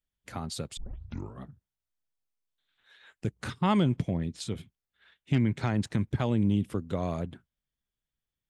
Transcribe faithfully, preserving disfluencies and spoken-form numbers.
concepts. The common points of humankind's compelling need for God